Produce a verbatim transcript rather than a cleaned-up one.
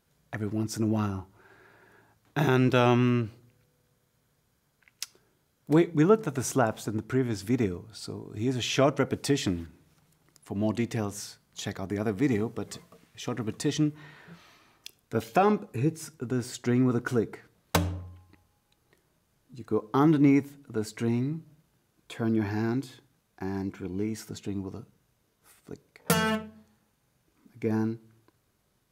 every once in a while. And um, we, we looked at the slaps in the previous video, so here's a short repetition. For more details, check out the other video, but short repetition. The thumb hits the string with a click. You go underneath the string, turn your hand, and release the string with a flick. Again,